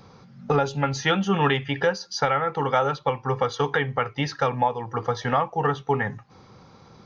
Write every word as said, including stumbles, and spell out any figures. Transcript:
Les mencions honorífiques seran atorgades pel professor que impartisca el mòdul professional corresponent.